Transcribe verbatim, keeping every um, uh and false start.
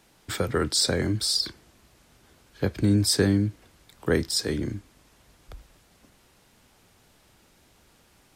Confederate Psalms, Repnin Psalm, Great Psalm.